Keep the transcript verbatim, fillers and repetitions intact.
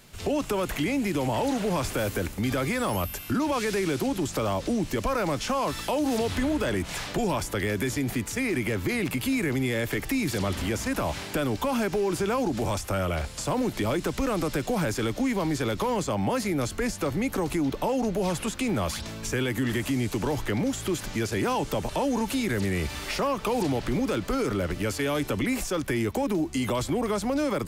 Ootavad kliendid oma aurupuhastajatelt midagi enamat. Lubage teile tutvustada uut ja paremat Shark aurumopi mudelit. Puhastage ja desinfitseerige veelgi kiiremini ja efektiivsemalt ja seda tänu kahepoolsele aurupuhastajale. Samuti aitab põrandate kohesele kuivamisele kaasa masinas pestav mikrokiud aurupuhastuskinnas. Selle külge kinnitub rohkem mustust ja see jaotab auru kiiremini. Shark aurumopi mudel pöörleb ja see aitab lihtsalt teie kodu igas nurgas manööverdada.